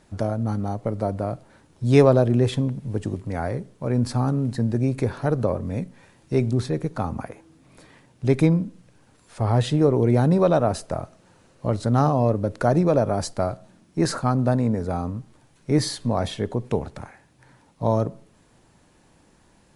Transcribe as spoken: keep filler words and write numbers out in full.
दादा नाना परदादा ये वाला रिलेशन वजूद में आए और इंसान ज़िंदगी के हर दौर में एक दूसरे के काम आए। लेकिन फहाशी और उरियानी वाला रास्ता और जना और बदकारी वाला रास्ता इस ख़ानदानी निज़ाम इस मुआशरे को तोड़ता है और